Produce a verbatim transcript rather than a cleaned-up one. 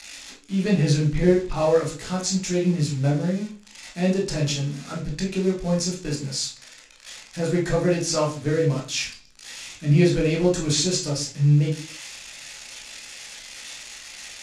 Even his impaired power of concentrating his memory and attention on particular points of business has recovered itself very much, and he has been able to assist us in make,